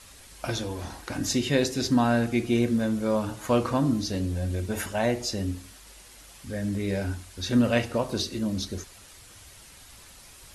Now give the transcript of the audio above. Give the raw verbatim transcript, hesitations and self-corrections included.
Also ganz sicher ist es mal gegeben, wenn wir vollkommen sind, wenn wir befreit sind, wenn wir das Himmelreich Gottes in uns gefunden haben.